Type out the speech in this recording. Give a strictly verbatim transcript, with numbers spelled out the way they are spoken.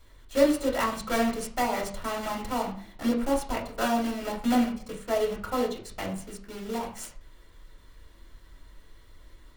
Jo stood Anne's growing despair as time went on, and the prospect of earning enough money to defray her college expenses grew less.